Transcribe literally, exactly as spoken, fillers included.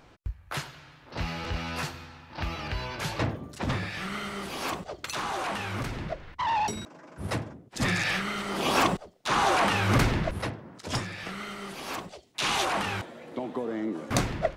Don't go to England.